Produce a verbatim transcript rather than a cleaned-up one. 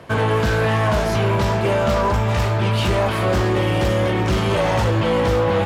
As you go, be careful in the end.